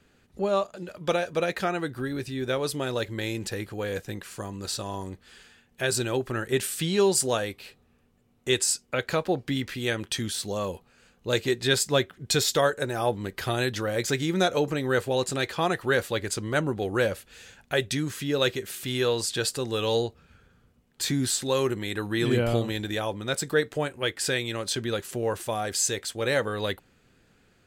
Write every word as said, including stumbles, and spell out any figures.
Well, but I but I kind of agree with you. That was my like main takeaway, I think, from the song as an opener. It feels like it's a couple B P M too slow. Like it just like to start an album, it kind of drags. Like even that opening riff, while it's an iconic riff, like it's a memorable riff, I do feel like it feels just a little too slow to me to really yeah. pull me into the album. And that's a great point. Like saying, you know, it should be like four, five, six, whatever. Like